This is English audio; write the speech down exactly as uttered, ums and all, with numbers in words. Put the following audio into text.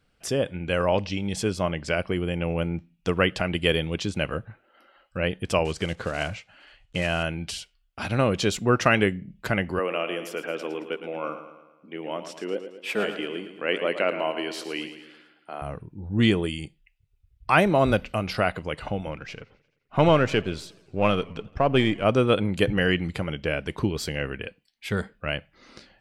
That's it. And they're all geniuses on exactly when they know when the right time to get in, which is never, right? It's always going to crash. And I don't know. It's just, we're trying to kind of grow an audience that has a little bit more nuance to it. Sure. Ideally, right? Like I'm obviously uh, really, I'm on the on track of like home ownership. Home ownership is one of the, the probably other than getting married and becoming a dad, the coolest thing I ever did. Sure. Right.